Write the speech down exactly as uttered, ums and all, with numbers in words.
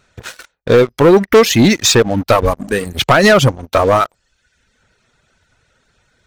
eh, productos y se montaba en España o se montaba